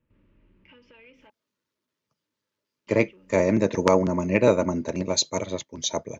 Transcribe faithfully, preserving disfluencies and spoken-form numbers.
Crec que hem de trobar una manera de mantenir les parts responsables.